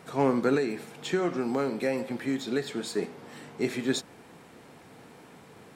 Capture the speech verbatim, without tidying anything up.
Common belief, children won't gain computer literacy if you just